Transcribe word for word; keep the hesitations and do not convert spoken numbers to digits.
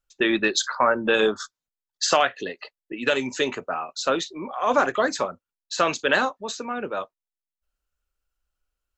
do that's kind of cyclic that you don't even think about. So I've had a great time. Sun's been out. What's the moan about?